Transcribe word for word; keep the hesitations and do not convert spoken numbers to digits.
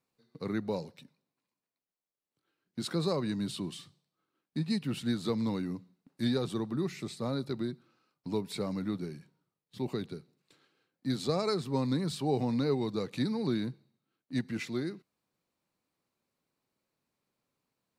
рибалки. І сказав їм Ісус: ідіть услід за мною, і я зроблю, що станете ви ловцями людей. Слухайте. І зараз вони свого невода кинули і пішли